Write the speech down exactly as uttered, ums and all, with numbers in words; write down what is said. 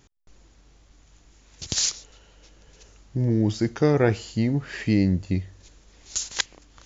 музыка рахим фенди